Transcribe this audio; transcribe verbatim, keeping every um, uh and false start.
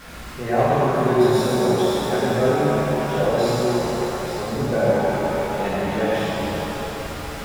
The album includes the singles Everybody, Jealousy, Something Better, and Rejection.